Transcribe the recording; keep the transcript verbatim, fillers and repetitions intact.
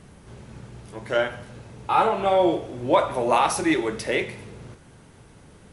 Okay? I don't know what velocity it would take